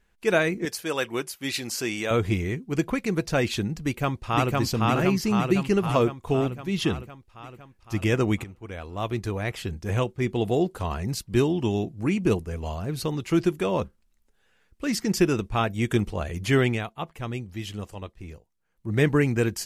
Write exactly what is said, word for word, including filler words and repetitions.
G'day, it's Phil Edwards, Vision C E O here, with a quick invitation to become part become of this amazing of, beacon of hope of, called of, Vision. Together we can put our love into action to help people of all kinds build or rebuild their lives on the truth of God. Please consider the part you can play during our upcoming Vision-a-thon appeal, remembering that it's